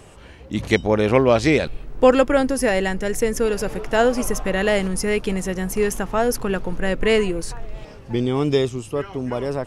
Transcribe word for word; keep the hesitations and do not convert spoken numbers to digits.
y que por eso lo hacían. Por lo pronto se adelanta el censo de los afectados y se espera la denuncia de quienes hayan sido estafados con la compra de predios. Vinieron de susto a tumbar esa